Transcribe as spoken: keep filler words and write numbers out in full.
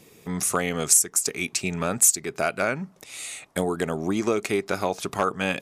frame of six to eighteen months to get that done. And we're going to relocate the health department